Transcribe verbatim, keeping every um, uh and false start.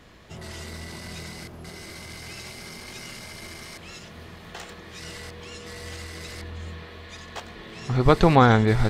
Chyba tu mają wjechać.